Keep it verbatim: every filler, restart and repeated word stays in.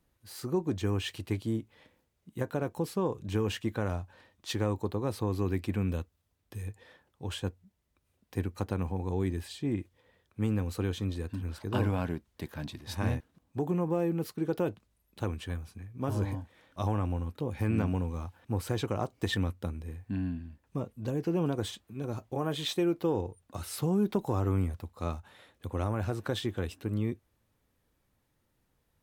すごく常識的やからこそ常識から違うことが想像できるんだっておっしゃってる方の方が多いですし、みんなもそれを信じてやってるんですけど、うん、あるあるって感じですね、はい、僕の場合の作り方は多分違いますね。まずアホなものと変なものがもう最初からあってしまったんで、うん、まあ誰とでもなんかなんかお話ししてると、あ、そういうとこあるんやとか、これあまり恥ずかしいから人に